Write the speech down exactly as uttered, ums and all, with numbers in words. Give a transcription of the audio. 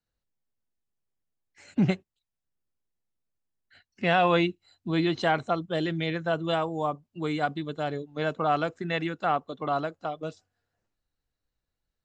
क्या वही वही जो चार साल पहले मेरे साथ हुआ वो आप वही आप भी बता रहे हो। मेरा थोड़ा अलग सिनेरियो था, आपका थोड़ा अलग था बस।